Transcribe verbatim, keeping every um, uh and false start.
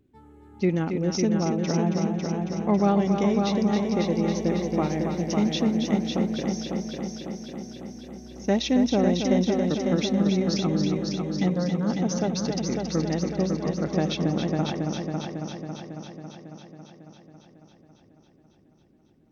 Do not listen while driving or while engaged in activities that require attention and focus. Sessions are intended for personal use only and are not a substitute for medical or professional advice.